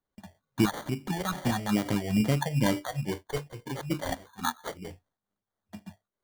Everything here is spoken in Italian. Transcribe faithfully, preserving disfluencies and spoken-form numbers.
La scrittura è a navata unica con volta a botte e presbiterio su una serie.